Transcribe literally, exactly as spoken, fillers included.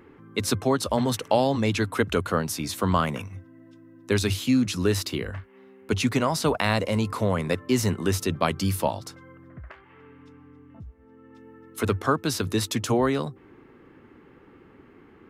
It supports almost all major cryptocurrencies for mining. There's a huge list here, but you can also add any coin that isn't listed by default. For the purpose of this tutorial,